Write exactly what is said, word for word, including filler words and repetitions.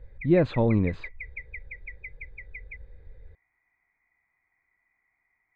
Yes, Holiness.